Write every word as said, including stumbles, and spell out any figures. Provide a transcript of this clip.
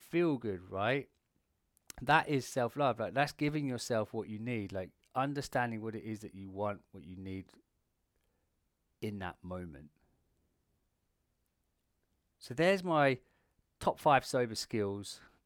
feel good, right? That is self-love. Like, that's giving yourself what you need, like understanding what it is that you want, what you need in that moment. So there's my top five sober skills